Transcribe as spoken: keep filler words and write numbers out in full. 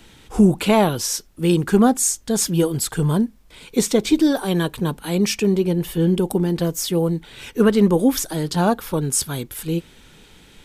Who Cares? Wen kümmert's, dass wir uns kümmern? Ist der Titel einer knapp einstündigen Filmdokumentation über den Berufsalltag von zwei Pfleg-